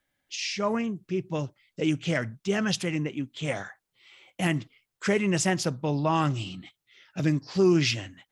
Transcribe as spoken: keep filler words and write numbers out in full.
showing people that you care, demonstrating that you care, and creating a sense of belonging, of inclusion,